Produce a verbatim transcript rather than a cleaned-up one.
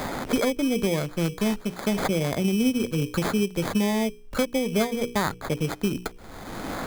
She opened the door for a breath of fresh air and immediately perceived the small, purple velvet box at his feet.